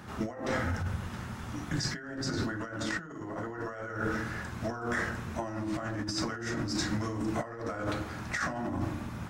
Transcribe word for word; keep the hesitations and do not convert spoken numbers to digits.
what experiences we went through, I would rather work on finding solutions to move out of that trauma